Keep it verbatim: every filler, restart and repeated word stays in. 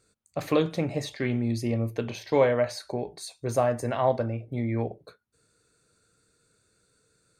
A floating history museum of the destroyer escorts resides in Albany, New York.